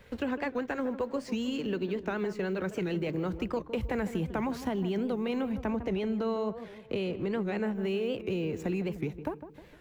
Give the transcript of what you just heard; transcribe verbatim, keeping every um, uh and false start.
Nosotros acá, cuéntanos un poco si lo que yo estaba mencionando recién, el diagnóstico, es tan así. ¿Estamos saliendo menos, estamos teniendo eh, menos ganas de eh, salir de fiesta?